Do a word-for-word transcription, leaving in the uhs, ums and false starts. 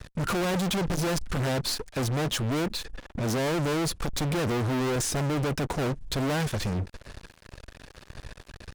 The coadjutor possessed perhaps as much wit as all those put together who were assembled at the court to laugh at him.